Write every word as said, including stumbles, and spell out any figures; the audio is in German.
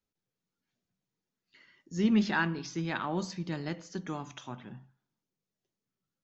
Sieh mich an, ich sehe aus wie der letzte Dorftrottel.